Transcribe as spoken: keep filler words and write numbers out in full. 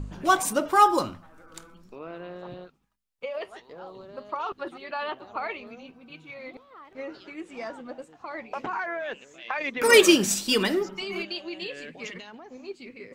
What's the problem? What up? It was, Yo, the problem is you're not at the party. We need we need your your enthusiasm at this party. Papyrus! How you doing? Greetings, human! See, we need we need you here. We need you here.